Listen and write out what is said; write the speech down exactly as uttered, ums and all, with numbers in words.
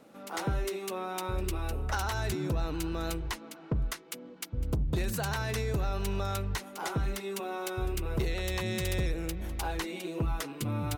Aliwama, aliwama. Yes, aliwama, aliwama. Yeah, aliwama.